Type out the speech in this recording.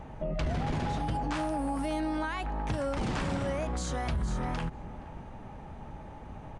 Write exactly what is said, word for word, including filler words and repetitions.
Keep moving like a bullet train.